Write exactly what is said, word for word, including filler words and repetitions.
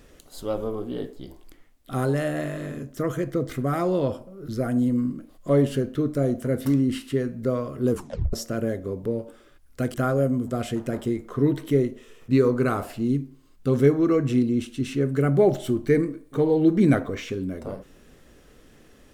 Sława wieki. Ale trochę to trwało, zanim ojcze tutaj trafiliście do Lewka Starego, bo tak czytałem w waszej takiej krótkiej biografii, to wy urodziliście się w Grabowcu, tym koło Lubina Kościelnego. Tak.